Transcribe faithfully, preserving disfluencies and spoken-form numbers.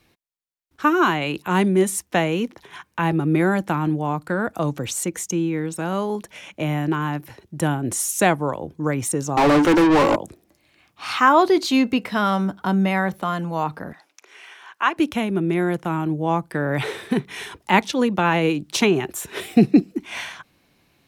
Hi, I'm Miss Faith. I'm a marathon walker, over sixty years old, and I've done several races all over the world. How did you become a marathon walker? I became a marathon walker actually by chance.